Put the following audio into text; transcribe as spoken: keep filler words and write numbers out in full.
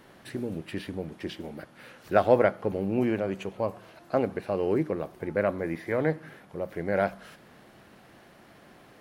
Muchísimo, muchísimo, muchísimo más. Las obras, como muy bien ha dicho Juan, han empezado hoy con las primeras mediciones, con las primeras